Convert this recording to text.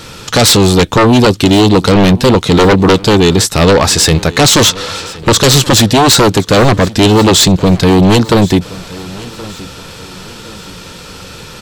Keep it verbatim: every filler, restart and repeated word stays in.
casos de COVID adquiridos localmente, lo que eleva el brote del estado a sesenta casos. Los casos positivos se detectaron a partir de los cincuenta y un mil treinta y